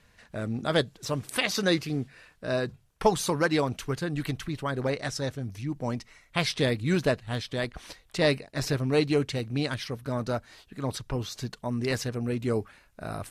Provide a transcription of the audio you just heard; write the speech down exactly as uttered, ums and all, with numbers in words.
Um, I've had some fascinating uh, posts already on Twitter, and you can tweet right away, S A F M Viewpoint, hashtag, use that hashtag, tag S A F M Radio, tag me, Ashraf Garda. You can also post it on the S A F M Radio uh,